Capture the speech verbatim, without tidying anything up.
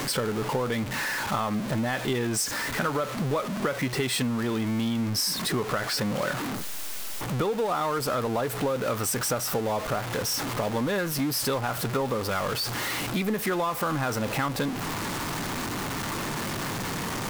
started recording, um, and that is kind of rep what reputation really means to a practicing lawyer. Billable hours are the lifeblood of a successful law practice. Problem is, you still have to bill those hours. Even if your law firm has an accountant